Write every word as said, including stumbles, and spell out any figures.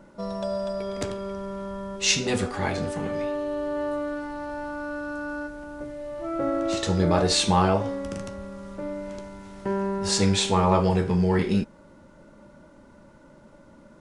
She never cries in front of me. She told me about his smile. The same smile I wanted before he ate.